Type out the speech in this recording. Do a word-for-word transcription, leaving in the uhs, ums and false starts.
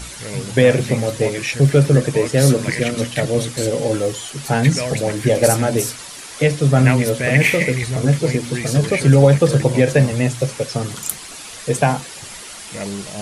ver como de justo esto lo que te decía, lo que hicieron los chavos eh, o los fans, como el diagrama de estos van unidos con estos, estos con estos y estos con estos, y luego estos se convierten en estas personas. Está